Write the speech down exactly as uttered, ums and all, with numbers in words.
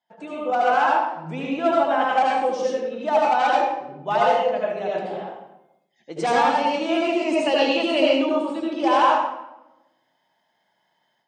व्यक्तियों द्वारा वीडियो बनाकर सोशल मीडिया पर वायरल कर दिया गया, जहां देखिए कि किस तरीके से हिंदू मुस्लिम किया